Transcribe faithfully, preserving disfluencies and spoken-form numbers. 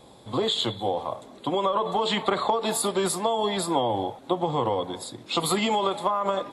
ближче Бога. Тому народ Божий приходить сюди знову і знову, до Богородиці, щоб за її молитвами